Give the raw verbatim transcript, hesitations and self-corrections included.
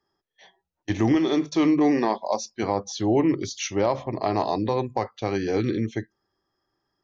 Die Lungenentzündung nach Aspiration ist schwer von einer anderen bakteriellen Infektion